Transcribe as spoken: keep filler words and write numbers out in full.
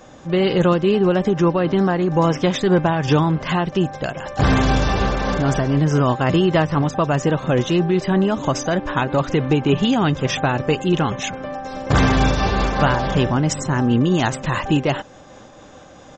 به اراده دولت جو بایدن برای بازگشت به برجام تردید دارد. نازنین زاغری در تماس با وزیر خارجه بریتانیا خواستار پرداخت بدهی آن کشور به ایران شد. و حیوان صمیمی از تهدید